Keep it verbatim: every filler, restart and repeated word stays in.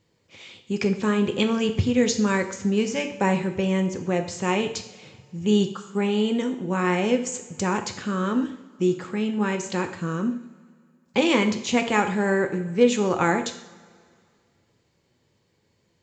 You can find Emily Petersmark's music by her band's website, the crane wives dot com, the crane wives dot com, and check out her visual art